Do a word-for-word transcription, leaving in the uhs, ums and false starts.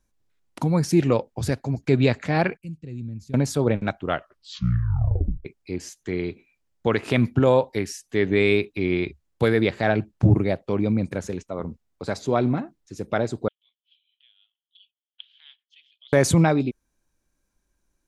¿cómo decirlo? O sea, como que viajar entre dimensiones sobrenaturales. Este, por ejemplo, este de, eh, puede viajar al purgatorio mientras él está dormido. O sea, su alma se separa de su cuerpo. O sea, es una habilidad